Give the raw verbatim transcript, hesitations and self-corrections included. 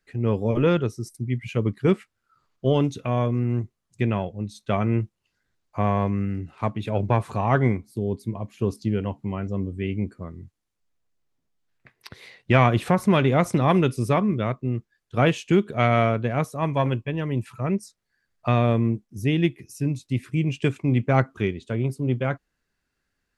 eine Rolle. Das ist ein biblischer Begriff. Und ähm, genau, und dann ähm, habe ich auch ein paar Fragen so zum Abschluss, die wir noch gemeinsam bewegen können. Ja, ich fasse mal die ersten Abende zusammen. Wir hatten drei Stück. Äh, der erste Abend war mit Benjamin Franz. Ähm, Selig sind die Friedensstiften, die Bergpredigt. Da ging es um die Bergpredigt.